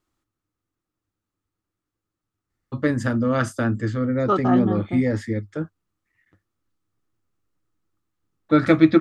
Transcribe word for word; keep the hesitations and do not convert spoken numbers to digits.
Pensando bastante sobre la Totalmente. tecnología, ¿cierto? ¿Cuál capítulo